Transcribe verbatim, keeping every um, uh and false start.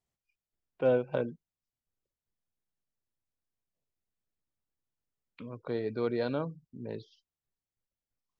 طيب حلو. اوكي دوري انا. ماشي.